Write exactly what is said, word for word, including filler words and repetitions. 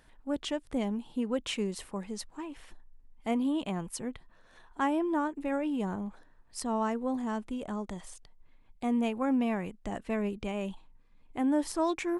which of them he would choose for his wife. And he answered, I am not very young, so I will have the eldest. And they were married that very day. And the soldier